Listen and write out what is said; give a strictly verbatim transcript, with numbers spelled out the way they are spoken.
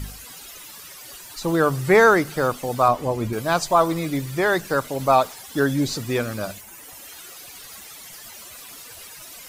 So we are very careful about what we do. And that's why we need to be very careful about your use of the internet.